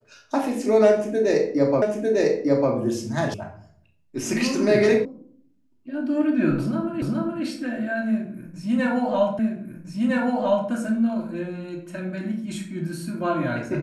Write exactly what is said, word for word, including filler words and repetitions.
Hafif rolantide de yapabilirsin, de yapabilirsin her şey. Sıkıştırmaya Doğru gerek. diyorsun. Ya doğru diyorsun ama, ama işte yani yine o altta yine o altta senin o e, tembellik içgüdüsü var yani.